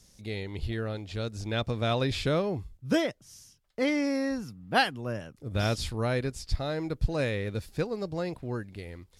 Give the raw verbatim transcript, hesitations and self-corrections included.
Game here on Judd's Napa Valley Show. This is Mad Libs. That's right. It's time to play the fill-in-the-blank word game.